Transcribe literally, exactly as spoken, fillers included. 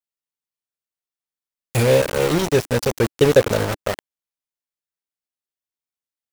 へえ、いいですね。ちょっと行ってみたくなりました。